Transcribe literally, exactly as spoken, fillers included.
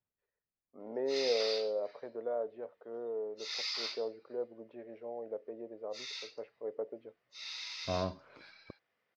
Mais heu, après de là à dire que, heu, le propriétaire du club ou le dirigeant, il a payé les arbitres, ça je pourrais pas te dire. Ah.